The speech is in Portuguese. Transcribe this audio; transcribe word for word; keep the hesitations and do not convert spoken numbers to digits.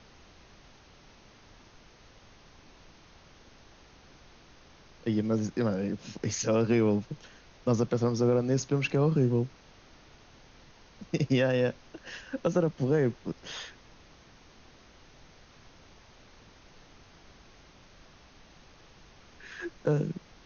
Aí, mas mano, isso é horrível. Nós a pensamos agora nesse, vemos que é horrível. Yeah, yeah. Mas era porreiro, puto. Ah,